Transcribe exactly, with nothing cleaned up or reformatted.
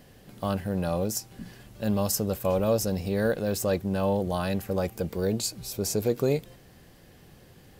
on her nose in most of the photos, and here there's like no line for like the bridge specifically.